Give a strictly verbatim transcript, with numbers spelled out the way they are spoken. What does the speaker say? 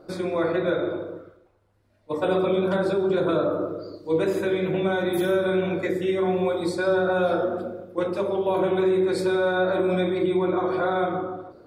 نفس واحدة وخلق منها زوجها وبث منهما رجالا كثيرا ونساء واتقوا الله الذي تساءلون به والأرحام